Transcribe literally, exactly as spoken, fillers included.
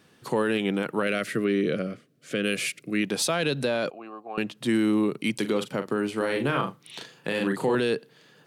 recording, and right after we uh, finished, we decided that we were going to do Eat the Ghost Peppers right now and record it